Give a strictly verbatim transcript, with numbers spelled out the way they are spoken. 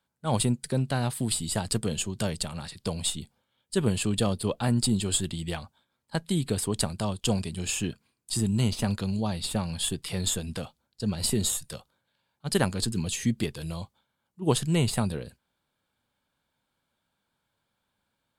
那我先跟大家复习一下这本书到底讲哪些东西。这本书叫做《安静就是力量》，它第一个所讲到的重点就是，其实内向跟外向是天生的，这蛮现实的。那这两个是怎么区别的呢？如果是内向的人，